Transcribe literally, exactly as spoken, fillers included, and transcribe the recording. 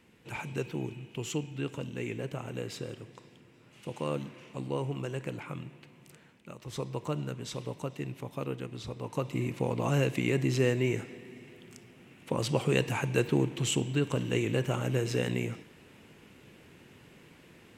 يتحدثون تصدق الليلة على سارق، فقال اللهم لك الحمد، لأتصدقن بصدقة، فخرج بصدقته فوضعها في يد زانية، فأصبحوا يتحدثون تصدق الليلة على زانية.